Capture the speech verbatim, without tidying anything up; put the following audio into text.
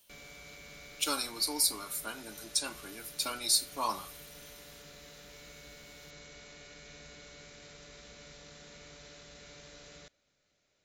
Johnny was also a friend and contemporary of Tony Soprano.